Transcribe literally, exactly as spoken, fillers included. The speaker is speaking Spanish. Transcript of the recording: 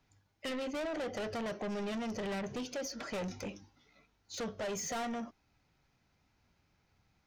El video retrata la comunión entre el artista y su gente, sus paisanos,